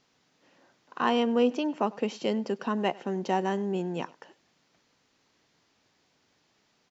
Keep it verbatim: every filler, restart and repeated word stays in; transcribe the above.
I am waiting for Christian to come back from Jalan Minyak